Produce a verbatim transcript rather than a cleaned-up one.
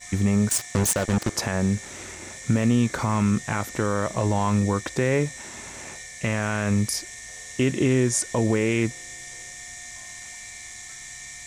evenings from seven to ten. Many come after a long workday, and it is a way